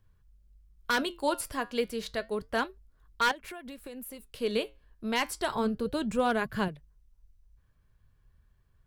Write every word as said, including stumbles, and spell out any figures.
আমি কোচ থাকলে চেষ্টা করতাম আল্ট্রা ডিফেন্সিভ খেলে ম্যাচটা অন্তত ড্র রাখার।